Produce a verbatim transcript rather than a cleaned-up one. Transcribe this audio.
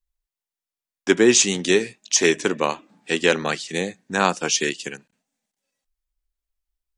Dibe jîngeh çêtir ba heger makîne nehat çêkirin.